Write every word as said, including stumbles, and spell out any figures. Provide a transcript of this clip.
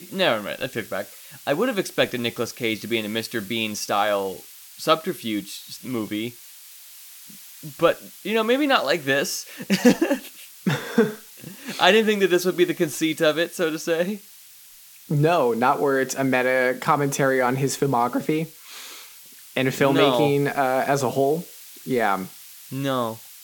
Never mind, I take back. I would have expected Nicolas Cage to be in a Mister Bean-style subterfuge movie. But, you know, maybe not like this. I didn't think that this would be the conceit of it, so to say. No, not where it's a meta commentary on his filmography and filmmaking no. uh, as a whole. Yeah. No.